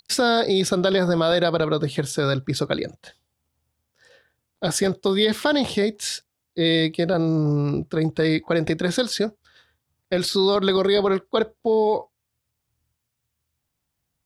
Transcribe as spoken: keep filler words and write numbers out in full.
y sandalias de madera para protegerse del piso caliente. A ciento diez Fahrenheit, eh, que eran treinta y, cuarenta y tres Celsius, el sudor le corría por el cuerpo